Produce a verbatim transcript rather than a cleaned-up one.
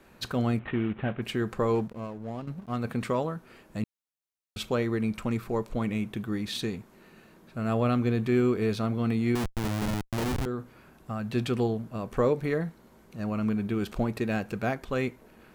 It's going to temperature probe uh, one on the controller, and display reading twenty-four point eight degrees C. So now what I'm going to do is I'm going to use the laser uh, digital uh, probe here, and what I'm going to do is point it at the back plate,